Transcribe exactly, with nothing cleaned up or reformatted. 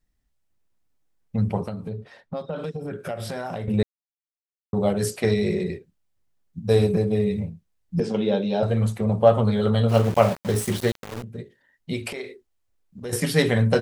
muy importante. No, tal vez acercarse a iglesias, lugares que de, de, de, de solidaridad en los que uno pueda conseguir al menos algo para vestirse diferente y que vestirse diferente